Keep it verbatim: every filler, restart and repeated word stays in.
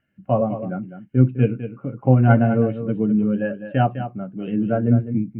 falan filan. Yok işte kornerden rövaşata golünü böyle şey yapmışsın artık, böyle ezberlemişsin